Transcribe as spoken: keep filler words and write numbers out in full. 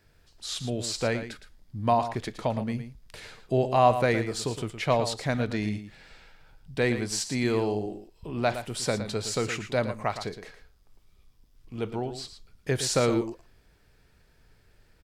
small state, market economy? Or are they the sort of Charles Kennedy, David Steele, left-of-centre, social democratic liberals? If so,